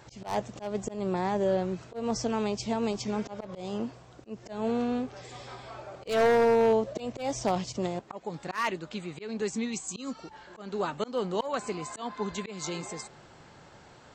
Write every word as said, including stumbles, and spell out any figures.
motivada, estava desanimada, emocionalmente realmente não estava bem. Então, eu tentei a sorte, né? Ao contrário do que viveu em dois mil e cinco, quando abandonou a seleção por divergências